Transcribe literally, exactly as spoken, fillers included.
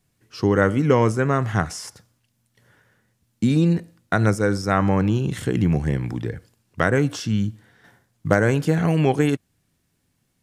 شوروی لازمم هست. این از نظر زمانی خیلی مهم بوده. برای چی؟ برای اینکه همون موقع